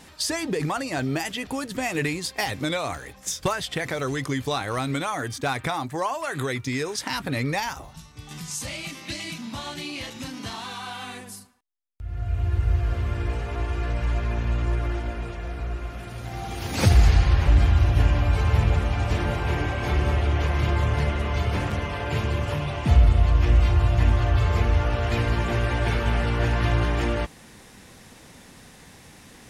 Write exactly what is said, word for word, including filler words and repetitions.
Save big money on Magic Woods Vanities at Menards. Plus, check out our weekly flyer on menards dot com for all our great deals happening now. Save big money at Menards.